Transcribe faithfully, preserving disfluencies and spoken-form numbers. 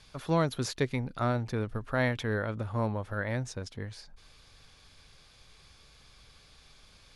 Florence was sticking on to the proprietor of the home of her ancestors.